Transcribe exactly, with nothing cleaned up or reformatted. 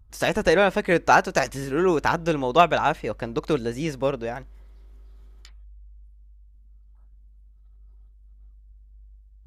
ساعتها تقريبا انا فاكر قعدتوا تعتذروا له وتعدوا الموضوع بالعافيه، وكان دكتور لذيذ برضه يعني.